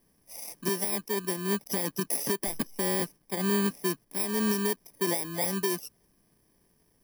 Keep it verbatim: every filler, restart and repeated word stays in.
Durant un peu de nuit, qui ont été touchés par ça, c'est quand même, c'est quand même limite, c'est la même des